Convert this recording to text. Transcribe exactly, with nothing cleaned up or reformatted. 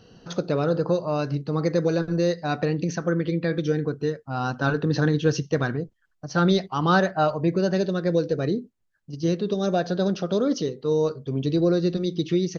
কাজ করতে পারো। দেখো আহ, ধি- তোমাকে তো বললাম যে প্যারেন্টিং সাপোর্ট মিটিংটা একটু জয়েন করতে, আহ, তাহলে তুমি সেখানে কিছুটা শিখতে পারবে। আচ্ছা, আমি আমার আহ, অভিজ্ঞতা থেকে তোমাকে বলতে পারি যে যেহেতু তোমার বাচ্চা তখন ছোট রয়েছে, তো তুমি যদি বলো যে তুমি কিছুই